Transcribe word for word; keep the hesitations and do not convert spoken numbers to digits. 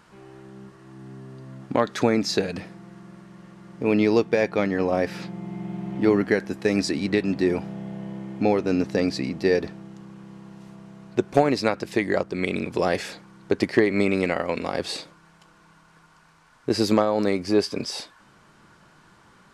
Mark Twain said, "And when you look back on your life, you'll regret the things that you didn't do more than the things that you did." The point is not to figure out the meaning of life, but to create meaning in our own lives. This is my only existence.